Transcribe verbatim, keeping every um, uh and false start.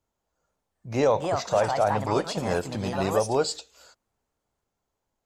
Georg bestreicht eine Brötchenhälfte mit Leberwurst.